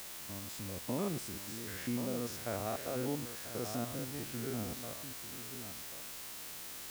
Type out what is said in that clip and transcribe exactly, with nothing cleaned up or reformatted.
neunzehnhundertneunzig erschien das Album Das Sand in die Flügel.